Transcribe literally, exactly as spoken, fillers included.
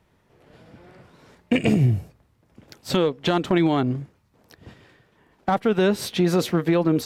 So, John twenty-one. After this, Jesus revealed himself